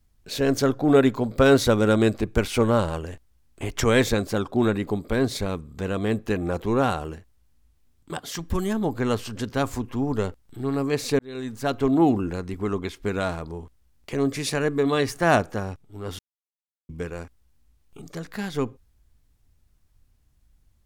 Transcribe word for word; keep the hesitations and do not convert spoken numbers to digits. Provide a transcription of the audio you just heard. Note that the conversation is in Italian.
senza alcuna ricompensa veramente personale, e cioè senza alcuna ricompensa veramente naturale. Ma supponiamo che la società futura non avesse realizzato nulla di quello che speravo, che non ci sarebbe mai stata una società libera. In tal caso